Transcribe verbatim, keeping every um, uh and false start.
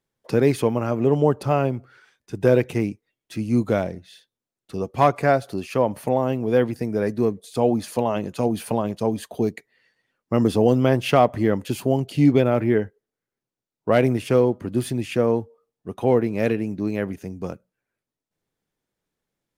today. So I'm going to have a little more time to dedicate to you guys, to the podcast, to the show. I'm flying with everything that I do. It's always flying. It's always flying. It's always quick. Remember, it's a one-man shop here. I'm just one Cuban out here writing the show, producing the show, recording, editing, doing everything. But